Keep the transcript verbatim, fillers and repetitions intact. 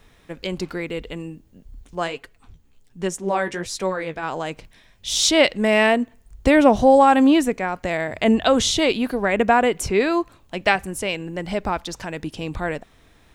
of integrated in like this larger story about like, shit, man, there's a whole lot of music out there, and oh shit, you could write about it too. Like, that's insane. And then hip hop just kind of became part of that.